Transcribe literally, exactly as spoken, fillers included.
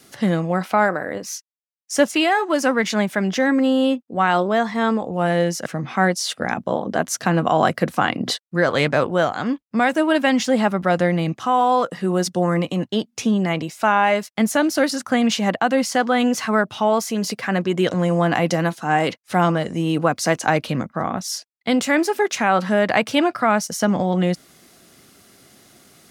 whom were farmers. Sophia was originally from Germany, while Wilhelm was from Hardscrabble. That's kind of all I could find, really, about Wilhelm. Martha would eventually have a brother named Paul, who was born in eighteen ninety-five, and some sources claim she had other siblings. However, Paul seems to kind of be the only one identified from the websites I came across. In terms of her childhood, I came across some old news